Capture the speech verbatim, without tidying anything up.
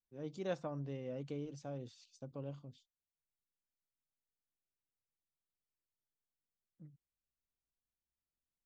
Hay que ir hasta donde hay que ir, ¿sabes? Está todo lejos.